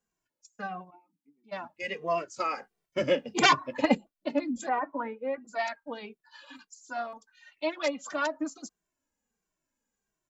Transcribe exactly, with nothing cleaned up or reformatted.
So, yeah. Get it while it's hot. Yeah, exactly, exactly. So anyway, Scott, this was